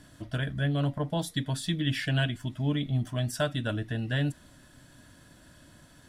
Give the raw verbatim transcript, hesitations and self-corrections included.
Inoltre vengono proposti possibili scenari futuri influenzati dalle tendenze